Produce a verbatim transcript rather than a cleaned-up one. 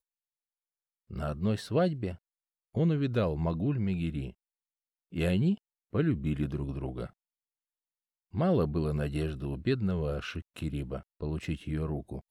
На одной свадьбе он увидал Магуль-Мегери, и они полюбили друг друга. Мало было надежды у бедного Ашик-Кириба получить ее руку,